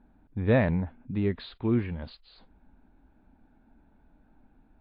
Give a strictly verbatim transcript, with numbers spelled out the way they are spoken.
Then the exclusionists.